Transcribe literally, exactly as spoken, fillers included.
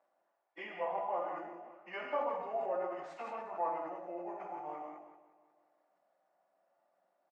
ఈ మహమ్మారిలో ఎంతమందో వాళ్ళకు ఇష్టమైన వాళ్ళను పోగొట్టుకున్నారు.